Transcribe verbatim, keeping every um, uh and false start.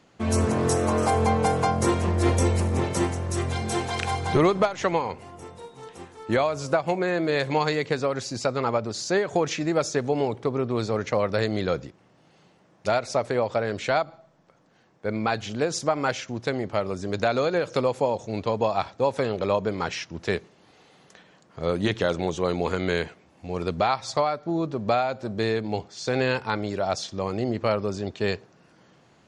درود بر شما. یازدهم مهر ماه هزار و سیصد و نود و سه خورشیدی و سوم اکتبر دو هزار و چهارده میلادی. در صفحه آخر امشب به مجلس و مشروطه میپردازیم، به دلایل اختلاف آخوندها با اهداف انقلاب مشروطه. یکی از موضوعات مهم مورد بحث خواهد بود. بعد به محسن امیر اصلانی میپردازیم که